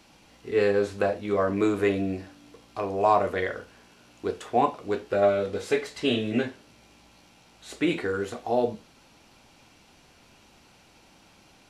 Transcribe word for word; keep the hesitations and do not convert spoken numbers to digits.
is that you are moving a lot of air. With tw with the, the sixteen speakers all